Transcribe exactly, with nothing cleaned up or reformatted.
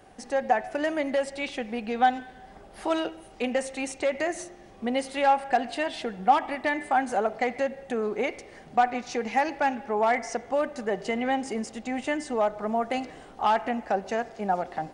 That film industry should be given full industry status. Ministry of Culture should not return funds allocated to it, but it should help and provide support to the genuine institutions who are promoting art and culture in our country.